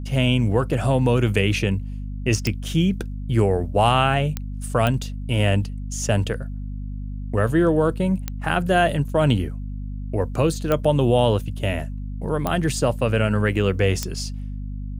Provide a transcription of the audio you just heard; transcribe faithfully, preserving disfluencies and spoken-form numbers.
maintain work-at-home motivation is to keep your why front and center. Wherever you're working, have that in front of you, or post it up on the wall if you can, or remind yourself of it on a regular basis.